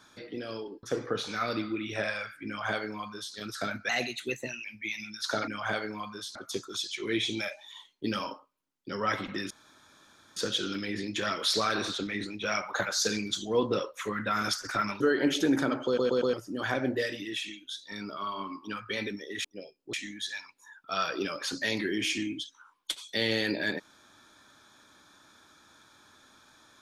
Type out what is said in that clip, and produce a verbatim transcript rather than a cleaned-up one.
you know, what type of personality would he have, you know, having all this, you know, this kind of baggage with him and being in this kind of, you know, having all this particular situation that, you know, you know, Rocky did such an amazing job. Sly did such an amazing job of kind of setting this world up for Adonis to kind of, very interesting to kind of play, play, play with, you know, having daddy issues and, um, you know, abandonment issues, you know, issues and, uh, you know, some anger issues. And, and